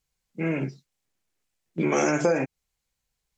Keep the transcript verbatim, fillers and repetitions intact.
امم ما انا فاهم.